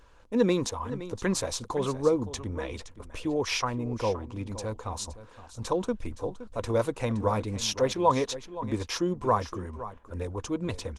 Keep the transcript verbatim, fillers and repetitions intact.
In the meantime, the princess had caused a road to be made of pure shining gold leading to her castle, and told her people that whoever came riding straight along it would be the true bridegroom, and they were to admit him.